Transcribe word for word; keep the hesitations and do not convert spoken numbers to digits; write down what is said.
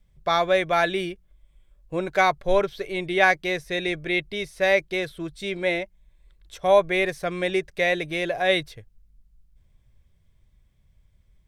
पाबयवाली, हुनका Forbes India के celebrity सए के सूचीमे छओ बेर सम्मिलित कयल गेल अछि।